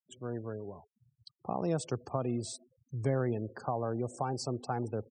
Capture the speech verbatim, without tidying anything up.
very, very well. Polyester putties vary in color. You'll find sometimes they're